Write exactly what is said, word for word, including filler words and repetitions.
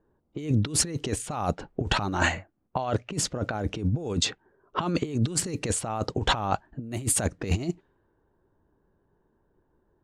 एक दूसरे के साथ उठाना है और किस प्रकार के बोझ हम एक दूसरे के साथ उठा नहीं सकते हैं।